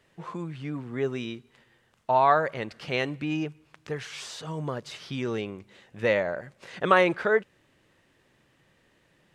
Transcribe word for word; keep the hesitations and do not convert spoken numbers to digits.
who you really are and can be, there's so much healing there. And my encouragement